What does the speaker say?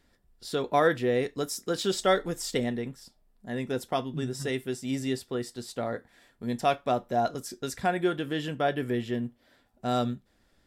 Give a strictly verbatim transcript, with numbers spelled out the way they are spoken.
So R J, let's let's just start with standings. I think that's probably the safest, easiest place to start. We can talk about that. Let's let's kind of go division by division. Um,